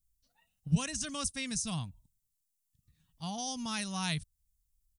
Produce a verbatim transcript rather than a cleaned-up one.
What is their most famous song? All My Life.